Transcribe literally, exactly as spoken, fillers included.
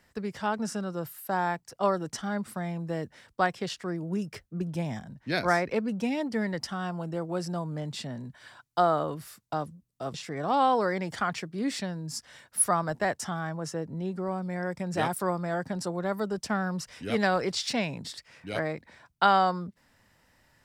To be cognizant of the fact or the time frame that Black History Week began, Yes. right? It began during a time when there was no mention of of of history at all or any contributions from at that time. Was it Negro Americans, Yep. Afro Americans, or whatever the terms? You Yep. know, it's changed, Yep. right? Um,